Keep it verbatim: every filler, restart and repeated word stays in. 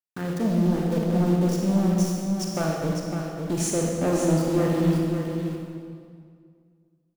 I don't know what one was once, Sparkle, Sparkle, he said almost ready.